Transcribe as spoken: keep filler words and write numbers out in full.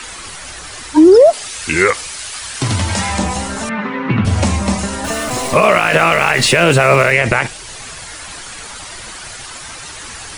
Yeah. Alright, alright, show's over, get back.